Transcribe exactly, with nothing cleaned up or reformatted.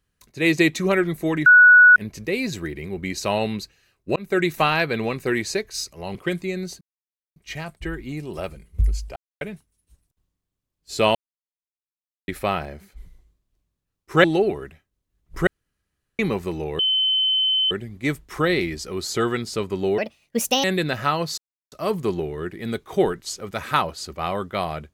Today is day two hundred forty, and today's reading will be Psalms one thirty-five and one thirty-six, along with Corinthians chapter eleven. Let's dive right in. Psalm thirty-five. Praise the Lord. Praise the name of the Lord. Give praise, O servants of the Lord, who stand in the house of the Lord, in the courts of the house of our God.